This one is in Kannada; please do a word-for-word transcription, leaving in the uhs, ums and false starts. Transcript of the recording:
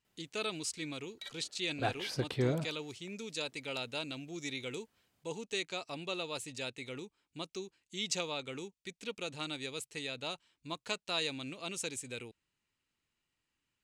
ಇತರ ಮುಸ್ಲಿಮರು, ಕ್ರಿಶ್ಚಿಯನ್ನರು ಮತ್ತು ಕೆಲವು ಹಿಂದೂ ಜಾತಿಗಳಾದ ನಂಬೂದಿರಿಗಳು, ಬಹುತೇಕ ಅಂಬಲವಾಸಿ ಜಾತಿಗಳು ಮತ್ತು ಈಝವಾಗಳು ಪಿತೃಪ್ರಧಾನ ವ್ಯವಸ್ಥೆಯಾದ ಮಕ್ಕಾಥಯಂ ಅನ್ನು ಅನುಸರಿಸಿದರು.